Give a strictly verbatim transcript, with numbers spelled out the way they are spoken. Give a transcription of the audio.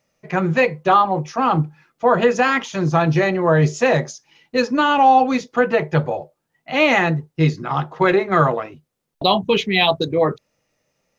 convict Donald Trump for his actions on January sixth is not always predictable, and he's not quitting early. Don't push me out the door.